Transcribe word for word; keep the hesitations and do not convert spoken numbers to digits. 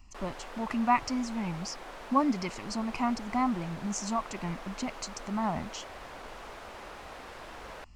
but, walking back to his rooms, wondered if it was on account of the gambling that Missus Octagon objected to the marriage.